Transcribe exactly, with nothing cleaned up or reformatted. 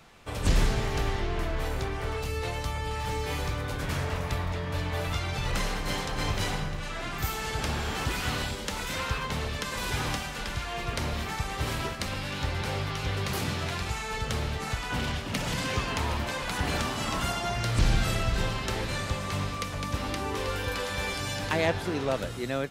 I absolutely love it. You know,